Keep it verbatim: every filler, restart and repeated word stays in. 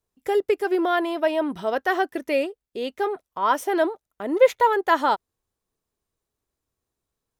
वैकल्पिकविमाने वयं भवतः कृते एकं आसनम् अन्विष्टवन्तः।